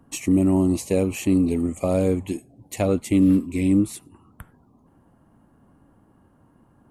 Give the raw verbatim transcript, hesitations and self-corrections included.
Instrumental in establishing the revived Tailteann Games.